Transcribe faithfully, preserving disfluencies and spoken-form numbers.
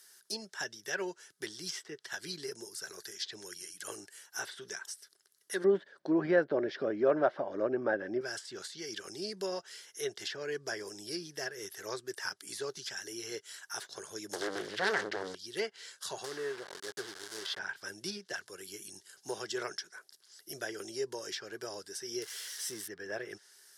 این پدیده رو به لیست طویل معضلات اجتماعی ایران افزوده است. امروز گروهی از دانشگاهیان و فعالان مدنی و سیاسی ایرانی با انتشار بیانیه‌ای در اعتراض به تبعیضاتی که علیه افغان‌های مهاجران انجام می‌گیره خواهان رعایت حقوق شهروندی درباره این مهاجران شدند. این بیانیه با اشاره به حادثه سیزده بدر